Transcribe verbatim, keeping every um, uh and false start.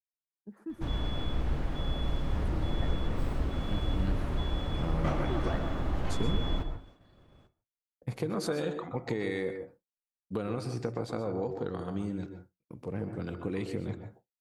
Sí, tal cual. Ujú. Ahora, a ver. Y bueno, ¿Sí? Es que no sé, es como que, bueno, no sé si te ha pasado a vos, pero a mí, en el- por ejemplo, en el colegio, en la